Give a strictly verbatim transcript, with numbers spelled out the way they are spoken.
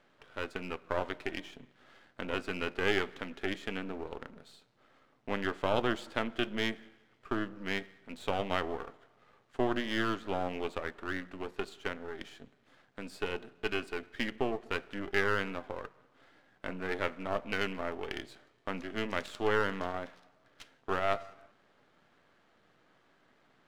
as in the provocation, and as in the day of temptation in the wilderness, when your fathers tempted me, proved me, and saw my work. Forty years long was I grieved with this generation, and said, it is a people that do err in the heart, and they have not known my ways, unto whom I swear in my wrath,